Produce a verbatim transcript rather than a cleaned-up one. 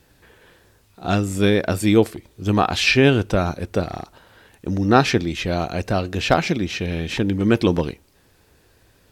אז, אז יופי. זה מאשר את, ה, את האמונה שלי, שה, את ההרגשה שלי ש, שאני באמת לא בריא.